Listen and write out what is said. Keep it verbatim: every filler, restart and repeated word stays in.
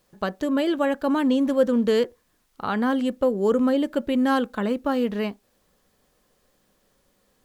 பத்து மைல் வழக்கமா நீந்துவதுண்டு. ஆனால் இப்ப ஒரு மைலுக்கு பின்னால் களைப்பாயிடுறேன்.